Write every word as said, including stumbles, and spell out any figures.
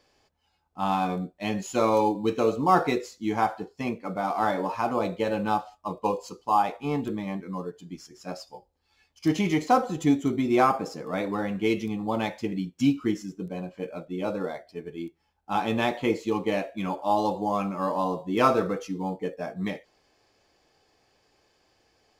Um, and so with those markets, you have to think about, all right, well, how do I get enough of both supply and demand in order to be successful? Strategic substitutes would be the opposite, right? Where engaging in one activity decreases the benefit of the other activity. Uh, in that case, you'll get, you know, all of one or all of the other, but you won't get that mix.